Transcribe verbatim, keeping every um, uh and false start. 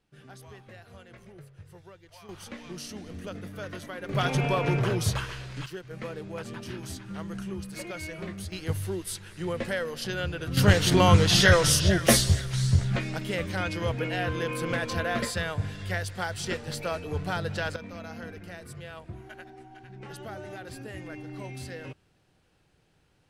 I spit that hundred proof for rugged troops who shoot and pluck the feathers right about your bubble goose. You dripping, but it wasn't juice. I'm recluse, discussing hoops, eating fruits. You in peril, shit under the trench, long as Cheryl swoops. I can't conjure up an ad-lib to match how that sound. Cats pop shit to start to apologize. I thought I heard a cat's meow. It's probably got a sting like a coke sale.